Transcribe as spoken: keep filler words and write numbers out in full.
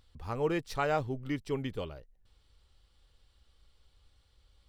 ভাঙড়ের ছায়া হুগলির চণ্ডীতলায়